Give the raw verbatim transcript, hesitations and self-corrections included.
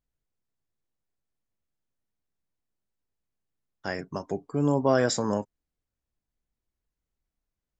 はい。まあ僕の場合はその、